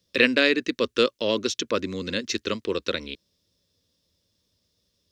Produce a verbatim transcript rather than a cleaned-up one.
രണ്ടായിരത്തി പത്ത് ഓഗസ്റ്റ് പതിമൂന്നിന് ചിത്രം പുറത്തിറങ്ങി.